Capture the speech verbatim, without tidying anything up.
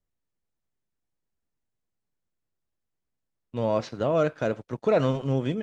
Nossa, da hora, cara. Vou procurar, não, não ouvi